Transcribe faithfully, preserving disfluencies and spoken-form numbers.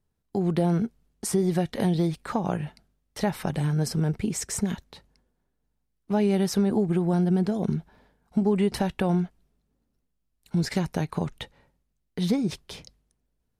Orden Sivert en rik karl träffade henne som en pisksnärt. Vad är det som är oroande med dem? Hon borde ju tvärtom. Hon skrattar kort. Rik?